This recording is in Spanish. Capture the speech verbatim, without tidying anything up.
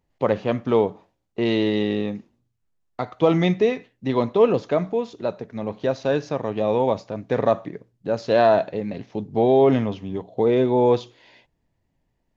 Por ejemplo, eh, actualmente, digo, en todos los campos, la tecnología se ha desarrollado bastante rápido, ya sea en el fútbol, en los videojuegos.